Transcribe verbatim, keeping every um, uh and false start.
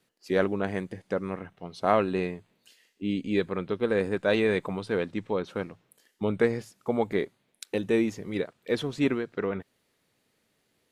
si hay algún agente externo responsable y, y de pronto que le des detalle de cómo se ve el tipo de suelo. Montes es como que él te dice, mira, eso sirve, pero en